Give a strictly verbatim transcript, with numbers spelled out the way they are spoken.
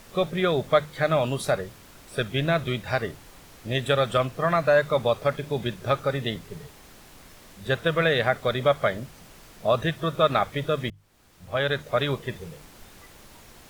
ଲୋକପ୍ରିୟ ଉପାଖ୍ୟାନ ଅନୁସାରେ ସେ ବିନା ଦ୍ୱିଧାରେ ନିଜର ଯନ୍ତ୍ରଣାଦାୟକ ବଥଟିକୁ ବିଦ୍ଧ କରି ଦେଇଥିଲେ। ଯେତେବେଳେ ଏହା କରିବା ପାଇଁ ଅଧିକୃତ ନାପିତ ବି ଭୟରେ ଥରି ଉଠିଥିଲେ।